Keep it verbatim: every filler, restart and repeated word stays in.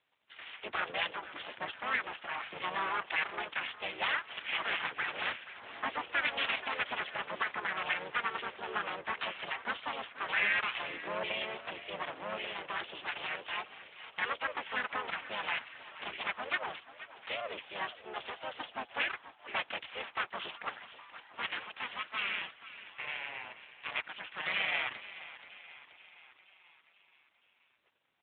Y también, como por supuesto, a nuestro filólogo Carmen Castella sobre Japón. Otros también el tema que nos preocupa, como adelantábamos hace un momento, es el acoso escolar, el bullying, el ciberbullying en todas sus variantes. Vamos a empezar con Graciela. Graciela, cuéntanos, ¿qué indicios nos hacen sospechar de que exista acoso escolar? Bueno, muchas veces eh, el acoso escolar